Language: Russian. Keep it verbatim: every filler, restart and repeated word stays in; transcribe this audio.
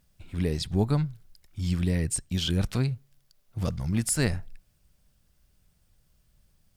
являясь Богом, является и жертвой в одном лице.